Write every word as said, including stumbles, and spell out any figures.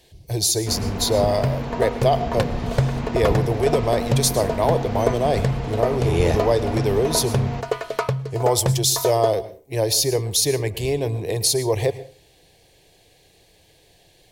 his season's uh, wrapped up. But yeah, with the weather, mate, you just don't know at the moment, eh? You know, with the, yeah. with the way the weather is, and you might as well just uh, you know set him set him again and, and see what happens.